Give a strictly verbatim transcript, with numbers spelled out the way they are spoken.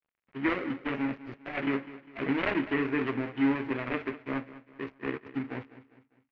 yo y que es necesario alinear y que es de los motivos de la recepción de este impuesto.